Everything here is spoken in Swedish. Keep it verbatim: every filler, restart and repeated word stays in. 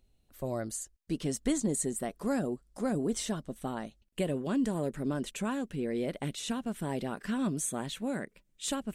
forms. Because businesses that grow, grow with Shopify. Get a one dollar per month trial period at shopify.com slash work. Shopify